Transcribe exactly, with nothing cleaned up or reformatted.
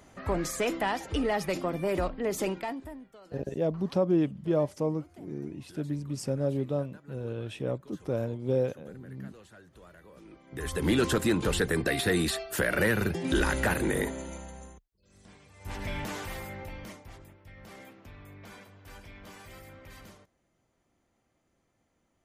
Con setas y las de cordero. Les encantan todas. E, ya bu tabii bir haftalık e, işte biz bir senaryodan e, şey yaptık da yani ve Desde mil ochocientos setenta y seis, Ferrer, la carne.